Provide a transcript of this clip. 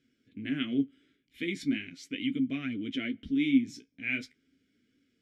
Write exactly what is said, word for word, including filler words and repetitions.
Now, face masks that you can buy, which I please ask